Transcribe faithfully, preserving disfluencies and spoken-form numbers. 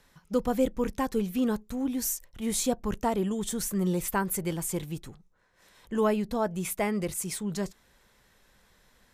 Dopo aver portato il vino a Tullius, riuscì a portare Lucius nelle stanze della servitù. Lo aiutò a distendersi sul giaciglio.